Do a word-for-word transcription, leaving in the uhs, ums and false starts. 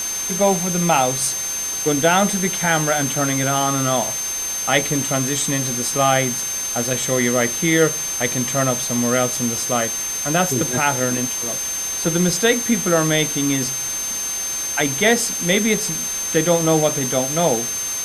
to go for the mouse, going down to the camera and turning it on and off. I can transition into the slides as I show you right here. I can turn up somewhere else in the slide, and that's the pattern interrupt. So the mistake people are making is, I guess maybe it's they don't know what they don't know.